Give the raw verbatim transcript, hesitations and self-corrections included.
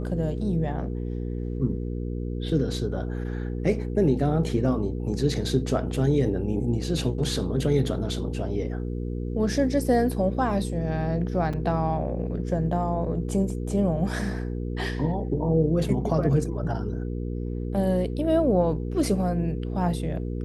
可的意愿了。嗯，是的，是的。哎，那你刚刚提到你你之前是转专业的，你你是从什么专业转到什么专业呀？我是之前从化学转到转到经金融。哦哦，为什么跨度会这么大呢？呃，因为我不喜欢化学。